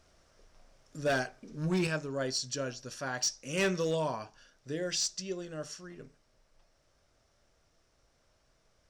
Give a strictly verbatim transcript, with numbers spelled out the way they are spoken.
that we have the rights to judge the facts and the law. They are stealing our freedom.